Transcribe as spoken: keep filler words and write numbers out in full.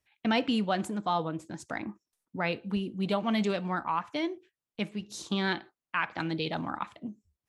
It might be once in the fall, once in the spring, right? We, we don't want to do it more often if we can't act on the data more often.